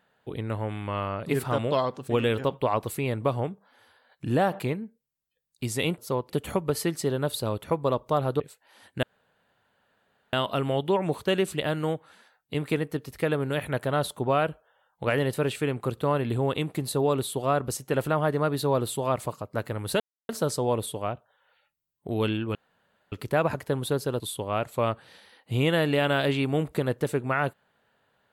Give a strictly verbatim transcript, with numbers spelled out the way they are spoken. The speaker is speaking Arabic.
وإنهم يفهموا ولا يرتبطوا عاطفيا بهم. لكن إذا أنت تحب السلسلة نفسها وتحب الأبطال هدول، الموضوع مختلف، لأنه يمكن أنت بتتكلم إنه إحنا كناس كبار وقاعدين نتفرج فيلم كرتون اللي هو يمكن سواه للصغار، بس أنت الأفلام هذه ما بيسوها للصغار فقط، لكن المسلسل سواه للصغار والكتابة حقت المسلسلات الصغار. فهنا اللي أنا أجي ممكن أتفق معك